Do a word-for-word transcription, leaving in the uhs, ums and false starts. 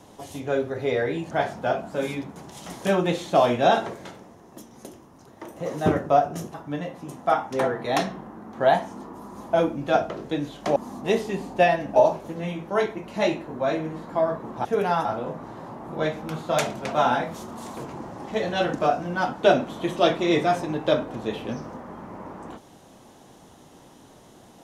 plastic over here, he's pressed up, so you fill this side up, hit another button, minutes, he's back there again, pressed, opened up, been squashed. This is then off, and then you break the cake away with this cardboard pack, two and a half paddle, away from the side of the bag, hit another button, and that dumps, just like it is, that's in the dump position.